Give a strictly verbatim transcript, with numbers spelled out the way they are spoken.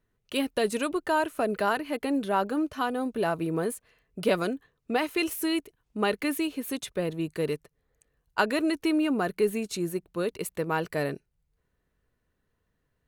کینٛہہ تجرُبہٕ کار فنکار ہٮ۪کَن راگم تھانم پلاوی منٛز گٮ۪وَن محفِل سۭتۍ مرکزی حصٕچ پیروی کٔرتھ، اگر نہٕ تِم یہِ مرکزی چیزٕکۍ پٲٹھۍ استعمال کرن۔